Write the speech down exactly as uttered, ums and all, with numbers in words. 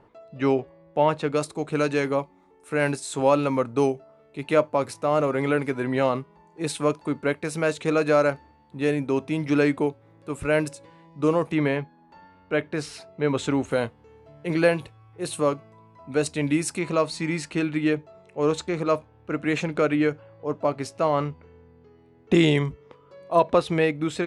जो पाँच अगस्त को खेला जाएगा। फ्रेंड्स, सवाल नंबर दो कि क्या पाकिस्तान और इंग्लैंड के दरमियान इस वक्त कोई प्रैक्टिस मैच खेला जा रहा है, यानी दो तीन जुलाई को? तो फ्रेंड्स, दोनों टीमें प्रैक्टिस में मसरूफ़ हैं। इंग्लैंड इस वक्त वेस्ट इंडीज़ के ख़िलाफ़ सीरीज़ खेल रही है और उसके ख़िलाफ़ प्रिपरेशन कर रही है, और पाकिस्तान टीम आपस में एक दूसरे